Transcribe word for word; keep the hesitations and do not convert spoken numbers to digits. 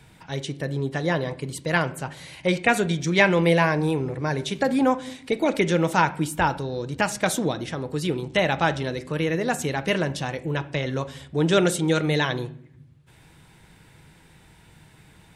ai cittadini italiani anche di speranza. È il caso di Giuliano Melani, un normale cittadino che qualche giorno fa ha acquistato di tasca sua, diciamo così, un'intera pagina del Corriere della Sera per lanciare un appello. Buongiorno signor Melani.